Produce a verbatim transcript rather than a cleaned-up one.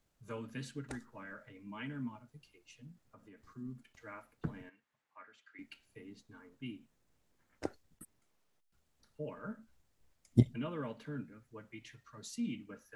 though this would require a minor modification of the approved draft plan of Potters Creek Phase nine B. Or another alternative would be to proceed with